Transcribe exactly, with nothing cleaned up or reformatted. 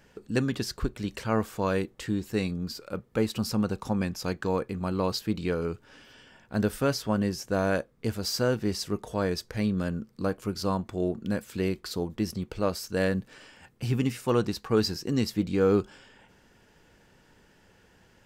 Let me just quickly clarify two things uh, based on some of the comments I got in my last video. And the first one is that if a service requires payment, like for example Netflix or Disney Plus, then even if you follow this process in this video,